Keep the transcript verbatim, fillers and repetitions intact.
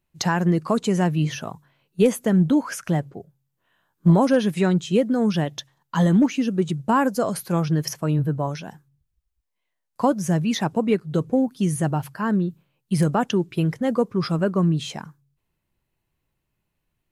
Czarny kocie Zawiszo, jestem duch sklepu. Możesz wziąć jedną rzecz, ale musisz być bardzo ostrożny w swoim wyborze. Kot Zawisza pobiegł do półki z zabawkami i zobaczył pięknego pluszowego misia.